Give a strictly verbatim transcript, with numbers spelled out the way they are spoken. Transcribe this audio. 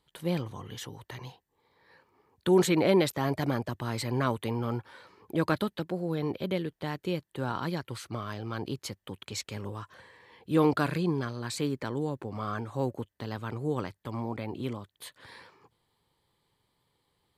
velvollisuuteni. Tunsin ennestään tämän tapaisen nautinnon, joka totta puhuen edellyttää tiettyä ajatusmaailman itsetutkiskelua, jonka rinnalla siitä luopumaan houkuttelevan huolettomuuden ilot